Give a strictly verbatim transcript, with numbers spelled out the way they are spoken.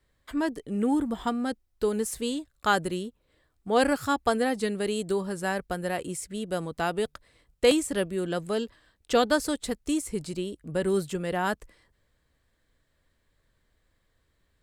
احمد نور محمد تونسوی قادری مؤرخہ پندرہ جنوری دو ہزار پندرہ عیسوی بمطابق تئیس ربیع الاول چودہ سو چھتیس ہجری بروز جمعرات